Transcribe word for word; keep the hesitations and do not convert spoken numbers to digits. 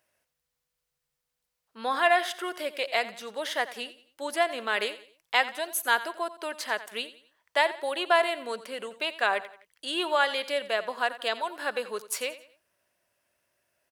মহারাষ্ট্র থেকে এক যুবসাথী পূজা নেমাঢ়ে, একজন স্নাতকোত্তর ছাত্রী, তার পরিবারের মধ্যে রুপে কার্ড, ই ওয়ালেটের ব্যবহার কেমনভাবে হচ্ছে